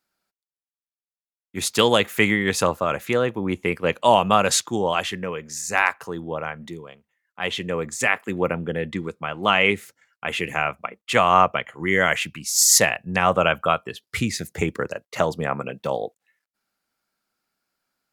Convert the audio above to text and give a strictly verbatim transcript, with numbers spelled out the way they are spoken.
You're still, like, figuring yourself out. I feel like when we think like, "Oh, I'm out of school, I should know exactly what I'm doing. I should know exactly what I'm gonna do with my life. I should have my job, my career, I should be set now that I've got this piece of paper that tells me I'm an adult."